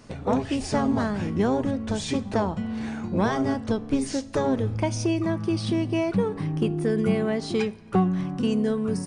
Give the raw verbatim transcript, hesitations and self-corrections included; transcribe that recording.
お日様夜年と罠とピストル、カシの木茂る、狐は尻尾木の結